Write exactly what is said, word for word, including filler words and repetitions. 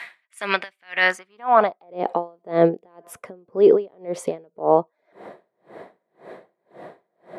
some of the photos. If you don't want to edit all of them, that's completely understandable.